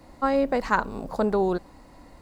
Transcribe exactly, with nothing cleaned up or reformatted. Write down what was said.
ค่อยไปถามคนดู